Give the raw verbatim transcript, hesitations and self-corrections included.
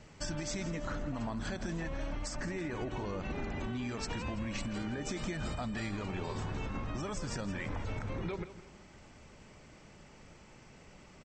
Собеседник на Манхэттене, в сквере около Нью-Йоркской публичной библиотеки Андрей Гаврилов. Здравствуйте, Андрей. Добрый.